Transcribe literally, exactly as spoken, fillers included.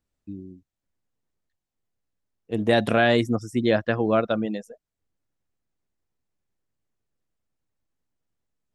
Y el Dead Race, no sé si llegaste a jugar también ese.